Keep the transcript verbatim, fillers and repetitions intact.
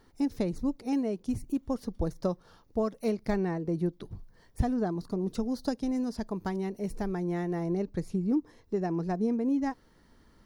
en Facebook, en X y por supuesto por el canal de YouTube. Saludamos con mucho gusto a quienes nos acompañan esta mañana en el Presidium. Le damos la bienvenida